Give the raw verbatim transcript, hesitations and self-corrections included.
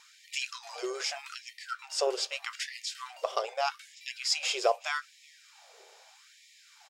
the illusion, so to speak, of transferring behind that. And you see she's up there.